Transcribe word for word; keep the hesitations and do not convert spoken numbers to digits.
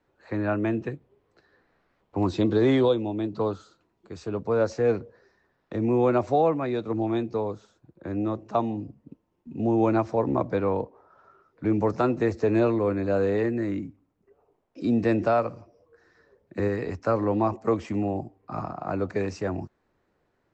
generalmente. Como siempre digo, hay momentos que se lo puede hacer en muy buena forma y otros momentos en no tan muy buena forma, pero lo importante es tenerlo en el A D N y intentar eh, estar lo más próximo a, a lo que deseamos.